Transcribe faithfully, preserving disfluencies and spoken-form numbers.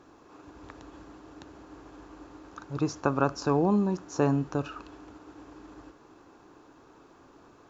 реставрационный центр